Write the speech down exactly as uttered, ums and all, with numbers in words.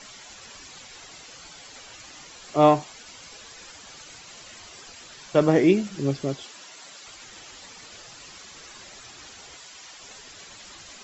اه، شبه ايه؟ ما سمعتش.